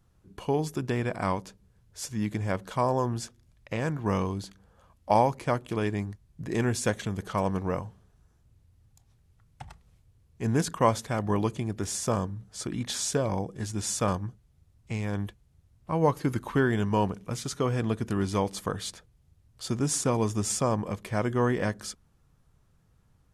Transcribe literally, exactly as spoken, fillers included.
It pulls the data out so that you can have columns and rows all calculating the intersection of the column and row. In this crosstab, we're looking at the sum, so each cell is the sum, and I'll walk through the query in a moment. Let's just go ahead and look at the results first. So this cell is the sum of category X